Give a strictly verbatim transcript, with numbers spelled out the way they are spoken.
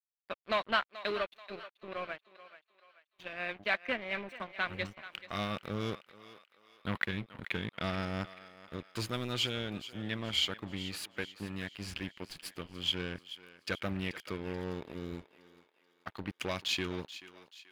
no, na európsku úroveň. Že vďaka nemu som tam, kde som. A, uh, OK, OK. A to znamená, že nemáš akoby spätne nejaký zlý pocit z toho, že ťa tam niekto uh, akoby tlačil